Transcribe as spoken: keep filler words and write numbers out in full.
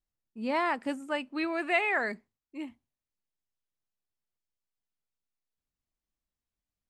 Yeah, because like we were there. Yeah.